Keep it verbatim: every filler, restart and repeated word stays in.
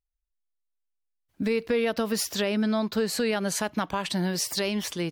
Vi börjar då vid strejmen och tog så gärna sättna parsten över strejmslit